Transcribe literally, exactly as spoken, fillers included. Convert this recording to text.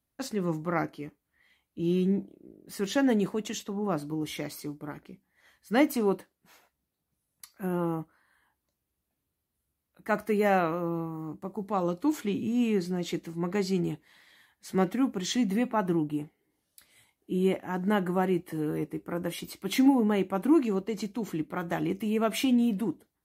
счастлива в браке и совершенно не хочет, чтобы у вас было счастье в браке. Знаете, вот э, как-то я э, покупала туфли и, значит, в магазине смотрю, пришли две подруги. И одна говорит этой продавщице: почему вы моей подруге вот эти туфли продали? Это ей вообще не идут.